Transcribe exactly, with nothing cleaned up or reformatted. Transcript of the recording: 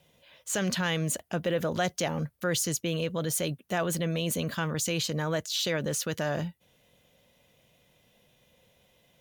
sometimes a bit of a letdown versus being able to say, that was an amazing conversation. Now let's share this with a